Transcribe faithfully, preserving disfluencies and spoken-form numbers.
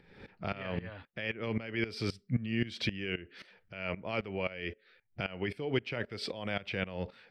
Um, yeah, yeah. And, or maybe this is news to you. Um, either way, uh, we thought we'd check this on our channel